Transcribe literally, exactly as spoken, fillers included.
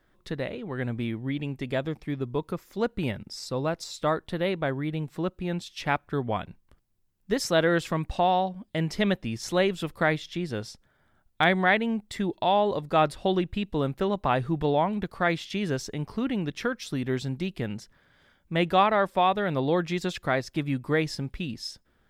Today, we're going to be reading together through the book of Philippians. So let's start today by reading Philippians chapter one. This letter is from Paul and Timothy, slaves of Christ Jesus. I am writing to all of God's holy people in Philippi who belong to Christ Jesus, including the church leaders and deacons. May God our Father and the Lord Jesus Christ give you grace and peace.